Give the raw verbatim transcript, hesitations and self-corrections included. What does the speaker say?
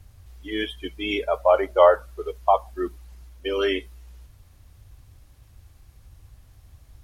used to be a bodyguard for the pop group Milli